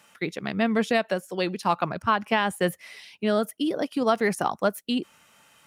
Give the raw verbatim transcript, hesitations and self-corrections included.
preach at my membership. That's the way we talk on my podcast is, you know, let's eat like you love yourself. Let's eat